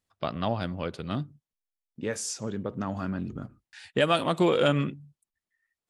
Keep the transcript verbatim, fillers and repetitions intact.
Bad Nauheim heute, ne? Yes, heute in Bad Nauheim, mein Lieber. Ja, Marco, ähm,